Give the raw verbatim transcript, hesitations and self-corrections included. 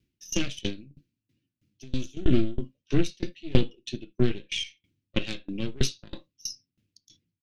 session, DeZerno first appealed to the British, but had no response.